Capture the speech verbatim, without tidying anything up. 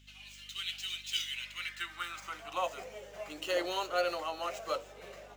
twenty-two and two, you know, twenty-two wins, twenty-two losses. In K one, I don't know how much, but